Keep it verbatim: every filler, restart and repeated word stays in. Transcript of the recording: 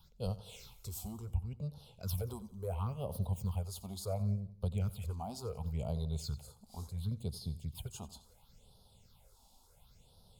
Ja, die Vögel brüten. Also wenn du mehr Haare auf dem Kopf noch hättest, würde ich sagen, bei dir hat sich eine Meise irgendwie eingenistet und die singt jetzt, die, die zwitschert.